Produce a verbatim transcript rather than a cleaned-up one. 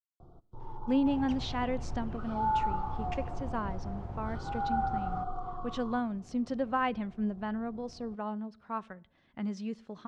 Leaning on the shattered stump of an old tree, he fixed his eyes on the far-stretching plain, which alone seemed to divide him from the venerable Sir Ronald Crawford and his youthful